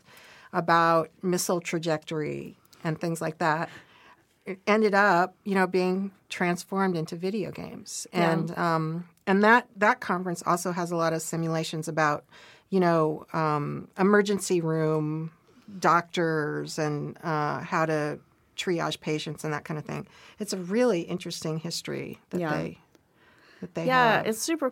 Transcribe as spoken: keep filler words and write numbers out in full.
about missile trajectory and things like that, it ended up, you know, being transformed into video games. And yeah. um, and that, that conference also has a lot of simulations about, you know, um, emergency room doctors and uh, how to triage patients and that kind of thing. It's a really interesting history that yeah. they that they yeah, have. Yeah, it's super